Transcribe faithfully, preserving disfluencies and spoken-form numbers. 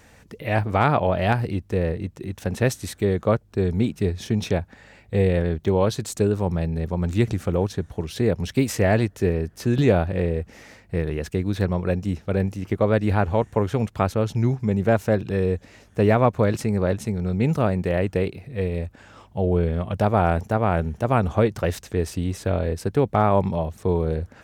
er, var og er et, et, et fantastisk godt medie, synes jeg. Det var også et sted, hvor man, hvor man virkelig får lov til at producere, måske særligt tidligere. Jeg skal ikke udtale mig om, hvordan de, hvordan de... Det kan godt være, at de har et hårdt produktionspres også nu, men i hvert fald, da jeg var på Altinget, var Altinget noget mindre, end det er i dag. Og, og der, var, der, var en, der var en høj drift, vil jeg sige. Så, så det var bare om at få,